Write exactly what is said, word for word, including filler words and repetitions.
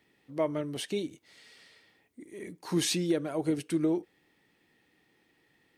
hvor man måske kunne sige, jamen okay, hvis du lå